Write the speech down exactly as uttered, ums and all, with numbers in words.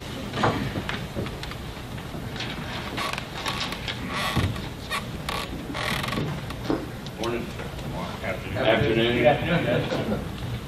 Morning. Afternoon. Afternoon. Good afternoon, guys.